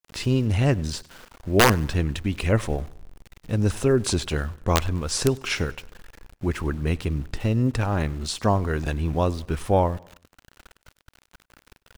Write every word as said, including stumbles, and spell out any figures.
Fifteen heads warned him to be careful, and the third sister brought him a silk shirt, which would make him ten times stronger than he was before.